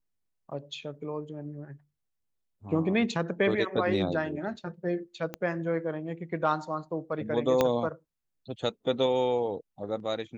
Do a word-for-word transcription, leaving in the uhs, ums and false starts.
अच्छा, close venue है। क्योंकि हाँ, नहीं, छत पे कोई भी हम दिक्कत नहीं भाई आएगी जाएंगे ना, उसमें। छत पे छत पे एंजॉय करेंगे, क्योंकि डांस वांस तो ऊपर ही वो करेंगे छत तो पर। तो छत पे तो अगर बारिश